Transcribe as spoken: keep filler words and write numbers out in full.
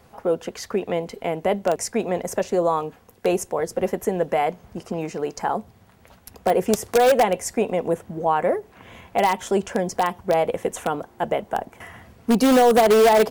cockroach excrement and bed bug excrement, especially along baseboards, but if it's in the bed, you can usually tell. But if you spray that excrement with water, it actually turns back red if it's from a bed bug. We do know that eradication